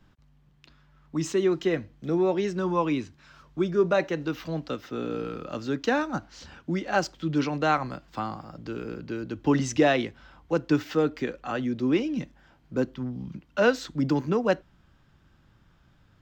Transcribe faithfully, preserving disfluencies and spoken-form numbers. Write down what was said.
We say, okay, no worries, no worries. We go back at the front of uh, of the car. We ask to the gendarme, enfin, the, the, the police guy, what the fuck are you doing? But us, we don't know what